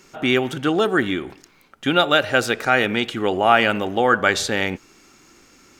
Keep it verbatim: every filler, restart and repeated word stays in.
be able to deliver you. Do not let Hezekiah make you rely on the Lord by saying,